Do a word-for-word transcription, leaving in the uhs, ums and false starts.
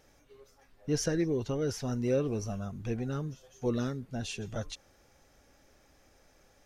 یه سری به اتاق اسفندیار بزنم ببینم بلند نشه بچه